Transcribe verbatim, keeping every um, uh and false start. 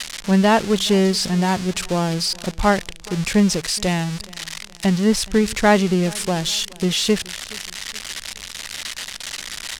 when that which is and that which was, apart, intrinsic stand, and this brief tragedy of flesh is shifted